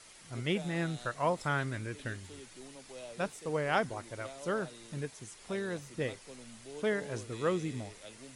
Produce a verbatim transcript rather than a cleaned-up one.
A made man for all time and eternity. That's the way I block it out, sir, and it's as clear as day. Clear as the rosy morn.